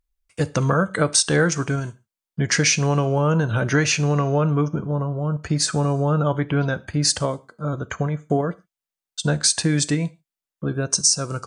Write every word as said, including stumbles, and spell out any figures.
At the Merck upstairs, we're doing Nutrition one oh one and Hydration one oh one, Movement one oh one, Peace one oh one. I'll be doing that Peace talk uh, the twenty-fourth. It's next Tuesday. I believe that's at seven o'clock.